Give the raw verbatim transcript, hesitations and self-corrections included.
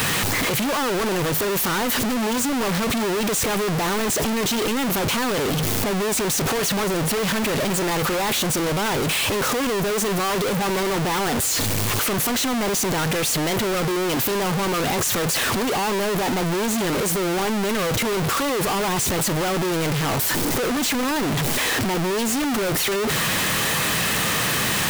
If you are a woman over thirty-five, magnesium will help you rediscover balance, energy, and vitality. Magnesium supports more than three hundred enzymatic reactions in your body, including those involved in hormonal balance. From functional medicine doctors to mental well-being and female hormone experts, we all know that magnesium is the one mineral to improve all aspects of well-being and health. But which one? Magnesium Breakthrough